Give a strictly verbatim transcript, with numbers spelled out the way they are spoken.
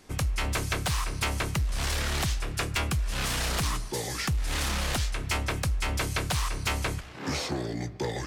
It's all about